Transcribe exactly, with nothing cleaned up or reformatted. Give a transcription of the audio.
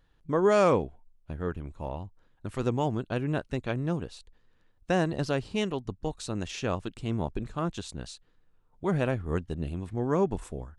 "Moreau!" I heard him call, and for the moment I do not think I noticed. Then, as I handled the books on the shelf, it came up in consciousness. Where had I heard the name of Moreau before?